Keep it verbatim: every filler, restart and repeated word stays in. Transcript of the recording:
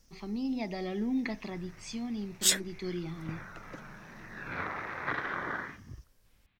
Famiglia dalla lunga tradizione imprenditoriale.